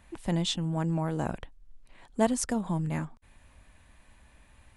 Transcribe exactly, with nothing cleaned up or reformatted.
Finish in one more load. Let us go home now.